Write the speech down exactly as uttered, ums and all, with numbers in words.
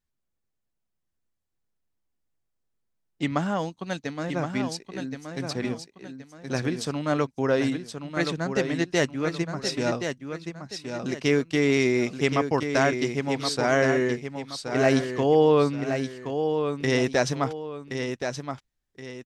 Y más aún con el tema de Y las más aún builds, con el el- tema de en las serio, builds, con el el- tema de las las builds builds. son una locura Las y builds son una locura impresionantemente y te ayudan impresionantemente demasiado. te ayudan demasiado. El que, que El gema que- aportar, que que gema gema usar, aportar, que gema usar, el aguijón, el aguijón, eh, te hace más, eh, te hace más, eh,